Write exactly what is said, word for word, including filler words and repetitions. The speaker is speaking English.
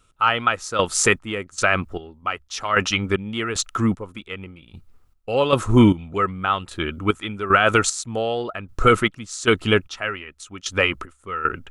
I myself set the example by charging the nearest group of the enemy, all of whom were mounted within the rather small and perfectly circular chariots which they preferred.